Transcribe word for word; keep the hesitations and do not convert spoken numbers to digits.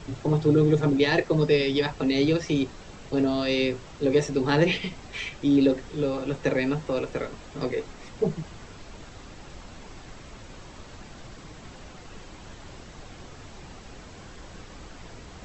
cómo es tu núcleo familiar, cómo te llevas con ellos y, bueno, eh, lo que hace tu madre y lo, lo, los terrenos, todos los terrenos. Ok.